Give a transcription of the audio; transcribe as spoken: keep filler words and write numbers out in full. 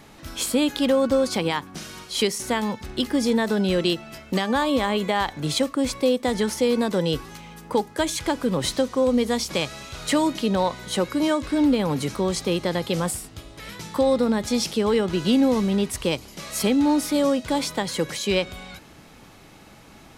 非正規労働者や出産・育児などにより長い間離職していた女性などに国家資格の取得を目指して長期の職業訓練を受講していただきます。高度な知識及び技能を身につけ、専門性を生かした職種へ